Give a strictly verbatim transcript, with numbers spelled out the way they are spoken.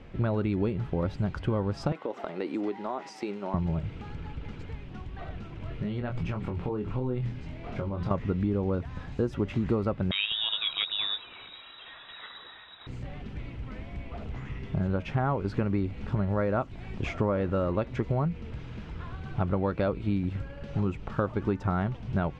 Melody waiting for us next to a recycle thing that you would not see normally. Then you're gonna have to jump from pulley to pulley, jump on top of the beetle with this, which he goes up and and the Chow is gonna be coming right up, destroy the electric one. Happened to work out, he was perfectly timed. Now